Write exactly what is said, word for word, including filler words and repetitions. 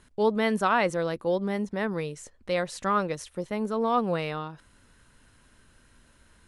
Old men's eyes are like old men's memories. They are strongest for things a long way off.